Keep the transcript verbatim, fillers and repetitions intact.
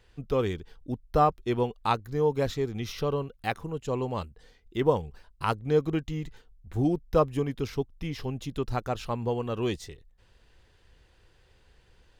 অভ্যন্তরের উত্তাপ এবং আগ্নেয় গ্যাসের নিঃসরণ এখনও চলমান এবং আগ্নেয়গিরিটির ভূউত্তাপজনিত শক্তি সঞ্চিত থাকার সম্ভাবনা রয়েছে